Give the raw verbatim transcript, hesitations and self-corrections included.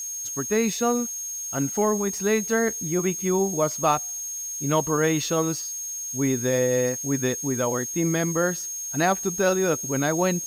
transportation, and four weeks later, U B Q was back in operations with uh, with the, with our team members. And I have to tell you that when I went